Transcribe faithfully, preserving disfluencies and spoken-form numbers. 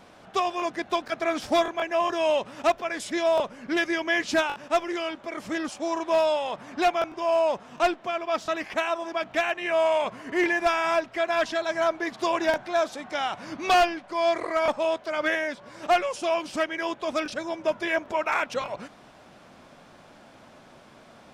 Todo lo que toca transforma en oro. Apareció, le dio mecha, abrió el perfil zurdo, la mandó al palo más alejado de Macaño y le da al canalla la gran victoria clásica. Malcorra otra vez a los once minutos del segundo tiempo, Nacho.